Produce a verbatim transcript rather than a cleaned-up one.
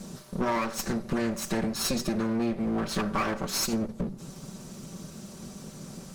laws and plans that insisted on making war survival seem